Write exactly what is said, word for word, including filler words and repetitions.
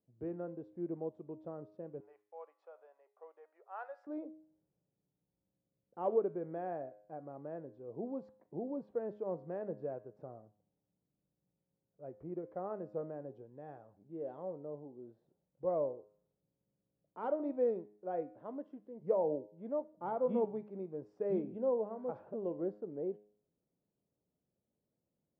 been undisputed multiple times champ, and they fought each other in their pro debut. Honestly, I would have been mad at my manager. Who was who was Fran Strong's manager at the time? Like, Peter Khan is her manager now. Yeah, I don't know who was. Bro, I don't even, like. How much you think? Yo, you know, I don't you, know if we can even say. You, you know how much Clarissa made?